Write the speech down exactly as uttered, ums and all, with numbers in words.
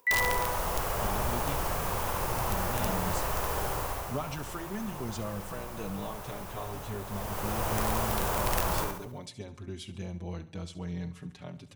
Roger Friedman, who is our friend and longtime colleague here at the Motley Fool, say that once again, producer Dan Boyd does weigh in from time to time.